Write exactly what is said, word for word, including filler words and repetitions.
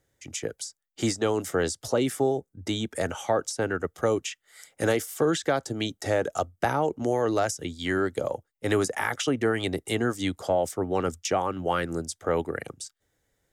relationships. He's known for his playful, deep, and heart-centered approach. And I first got to meet Ted about more or less a year ago. And it was actually during an interview call for one of John Wineland's programs.